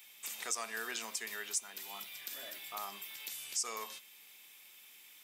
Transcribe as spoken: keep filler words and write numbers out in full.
because on your original tune you were just ninety-one. Right. Um, so